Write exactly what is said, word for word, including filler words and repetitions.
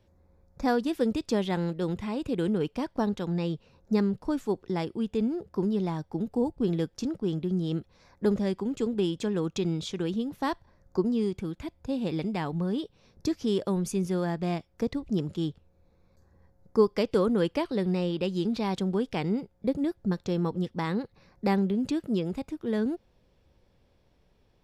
Theo giới phân tích cho rằng, động thái thay đổi nội các quan trọng này nhằm khôi phục lại uy tín cũng như là củng cố quyền lực chính quyền đương nhiệm, đồng thời cũng chuẩn bị cho lộ trình sửa đổi hiến pháp cũng như thử thách thế hệ lãnh đạo mới trước khi ông Shinzo Abe kết thúc nhiệm kỳ. Cuộc cải tổ nội các lần này đã diễn ra trong bối cảnh đất nước mặt trời mọc Nhật Bản đang đứng trước những thách thức lớn.